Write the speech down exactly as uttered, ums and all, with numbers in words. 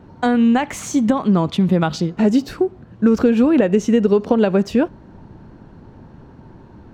Un accident? Non, tu me fais marcher. Pas du tout. L'autre jour, il a décidé de reprendre la voiture.